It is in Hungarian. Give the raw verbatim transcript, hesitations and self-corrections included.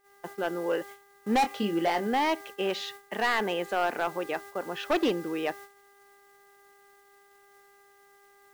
váratlanul nekiül ennek, és ránéz arra, hogy akkor most hogy induljak